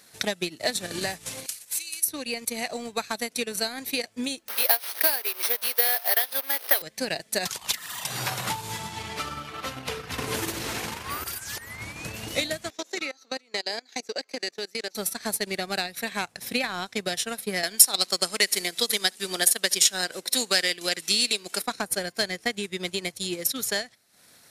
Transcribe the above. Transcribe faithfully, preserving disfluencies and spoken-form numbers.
أقرب الأجل. في سوريا انتهاء مباحثات لوزان في بأفكار جديدة رغم التوترات. إلى تفاصيل أخبارنا الآن، حيث أكدت وزيرة الصحة سميرة مرعي فريعة عقب إشرافها أمس على تظاهرة انتظمت بمناسبة شهر أكتوبر الوردي لمكافحة سرطان الثدي بمدينة سوسة